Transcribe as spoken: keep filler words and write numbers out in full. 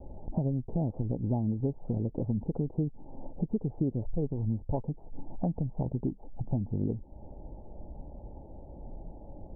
Having carefully looked round as if for a look of antiquity, he took a sheet of paper from his pockets and consulted it attentively.